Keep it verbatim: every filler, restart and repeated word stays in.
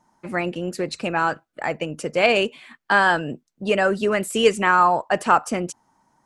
rankings, which came out, I think, today, um, you know, U N C is now a top ten team